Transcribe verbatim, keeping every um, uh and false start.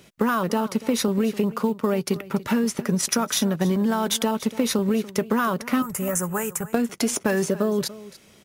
Broward Artificial Reef Incorporated proposed the construction of an enlarged artificial reef to Broward County as a way to both dispose of old